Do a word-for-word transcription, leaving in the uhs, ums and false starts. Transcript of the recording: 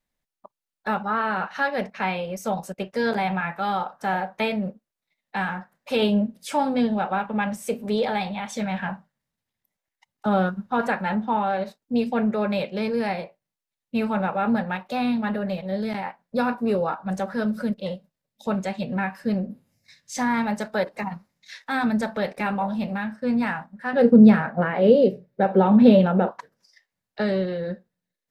แบบว่าถ้าเกิดใครส่งสติกเกอร์อะไรมาก็จะเต้นอ่าเพลงช่วงหนึ่งแบบว่าประมาณสิบวิอะไรอย่างเงี้ยใช่ไหมคะเออพอจากนั้นพอมีคนโดเนทเรื่อยๆมีคนแบบว่าเหมือนมาแกล้งมาโดเนทเรื่อยๆอะยอดวิวอะมันจะเพิ่มขึ้นเองคนจะเห็นมากขึ้นใช่มันจะเปิดการอ่ามันจะเปิดการมองเห็นมากขึ้นอย่างถ้าเกิดคุณอยากไลฟ์แบบร้องเพลงแล้วแบบเออ